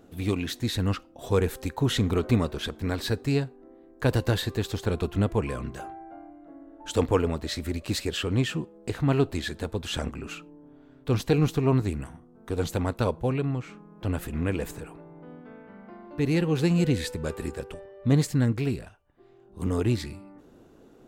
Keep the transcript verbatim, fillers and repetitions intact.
βιολιστής ενός χορευτικού συγκροτήματος από την Αλσατία, κατατάσσεται στο στρατό του Ναπολέοντα. Στον πόλεμο της Ιβηρικής Χερσονήσου εχμαλωτίζεται από τους Άγγλους. Τον στέλνουν στο Λονδίνο και όταν σταματά ο πόλεμος τον αφήνουν ελεύθερο. Περιέργως δεν γυρίζει στην πατρίδα του, μένει στην Αγγλία. Γνωρίζει